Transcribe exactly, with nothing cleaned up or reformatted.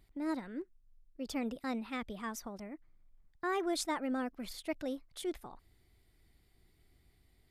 "Madam," returned the unhappy householder, "I wish that remark were strictly truthful."